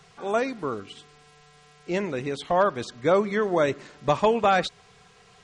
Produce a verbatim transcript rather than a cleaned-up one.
laborers into his harvest. Go your way. Behold, I